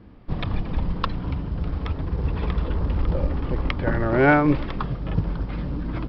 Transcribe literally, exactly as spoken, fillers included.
So, quick turn around.